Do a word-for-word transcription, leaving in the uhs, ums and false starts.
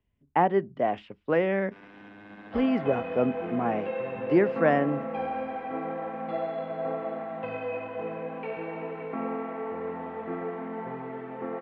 added dash of flair. Please welcome my dear friend,